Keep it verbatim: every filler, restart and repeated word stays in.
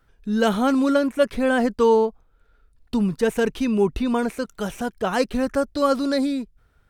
लहान मुलांचा खेळ आहे तो. तुमच्यासारखी मोठी माणसं कसा काय खेळतात तो अजूनही?